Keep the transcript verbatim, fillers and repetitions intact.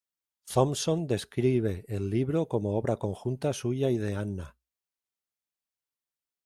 Thompson describe el libro como obra conjunta suya y de Anna.